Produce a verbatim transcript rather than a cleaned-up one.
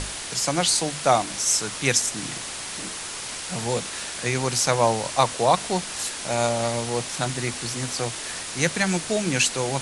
персонаж Султан с перстнями. Вот. Его рисовал Аку-Аку, вот, Андрей Кузнецов. Я прямо помню, что он